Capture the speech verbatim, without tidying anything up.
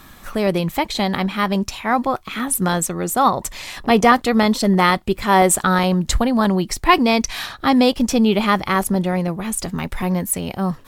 clear the infection, I'm having terrible asthma as a result. My doctor mentioned that because I'm twenty-one weeks pregnant, I may continue to have asthma during the rest of my pregnancy. Oh,